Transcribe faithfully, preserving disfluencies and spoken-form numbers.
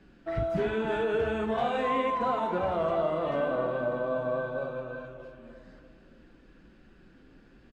Tüm ay kadar